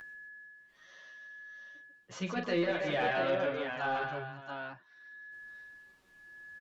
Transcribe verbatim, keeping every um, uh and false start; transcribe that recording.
cinquenta e um, yeah, ela vai voltar.